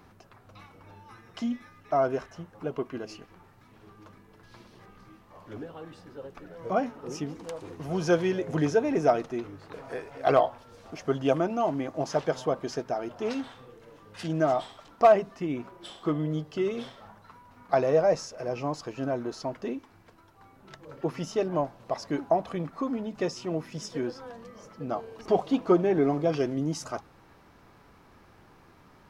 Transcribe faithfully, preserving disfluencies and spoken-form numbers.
Qui a averti la population? Le maire a eu ces arrêtés-là. Ouais, oui. Si vous, vous, avez, vous les avez, les arrêtés. Alors, je peux le dire maintenant, mais on s'aperçoit que cet arrêté, il n'a pas été communiqué à l'A R S, à l'Agence régionale de santé, officiellement. Parce que entre une communication officieuse, non. Pour qui connaît le langage administratif,